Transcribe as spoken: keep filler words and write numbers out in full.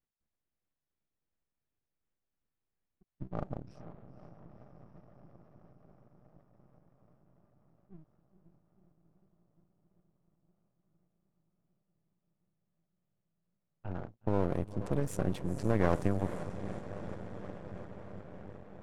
Ah, pô, é que interessante, muito legal. Tem um,